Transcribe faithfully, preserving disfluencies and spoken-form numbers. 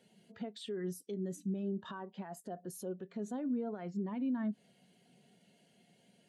pictures in this main podcast episode because I realized ninety-nine